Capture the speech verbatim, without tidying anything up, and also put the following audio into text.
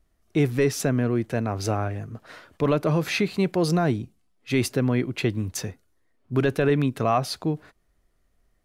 I vy se milujte navzájem. Podle toho všichni poznají, že jste moji učedníci. Budete-li mít lásku